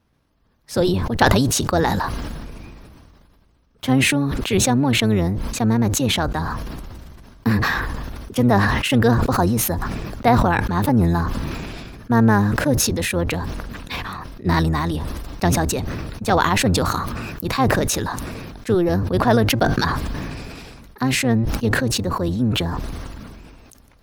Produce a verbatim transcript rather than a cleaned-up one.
所以我找他一起过来了。传叔指向陌生人，向妈妈介绍道：“嗯，真的，顺哥，不好意思，待会儿麻烦您了。”妈妈客气地说着：“哪里哪里，张小姐，叫我阿顺就好，你太客气了，助人为快乐之本嘛。”阿顺也客气地回应着。